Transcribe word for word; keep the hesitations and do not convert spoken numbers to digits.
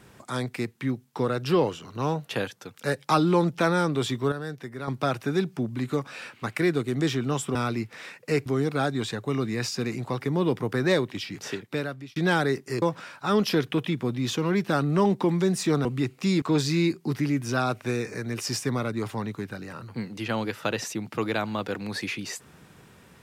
anche più coraggioso, no? Certo. Eh, allontanando sicuramente gran parte del pubblico, ma credo che invece il nostro mali e voi in radio sia quello di essere in qualche modo propedeutici, sì, per avvicinare eh, a un certo tipo di sonorità non convenzionali, obiettivi così utilizzate eh, nel sistema radiofonico italiano. Mm, diciamo che faresti un programma per musicisti.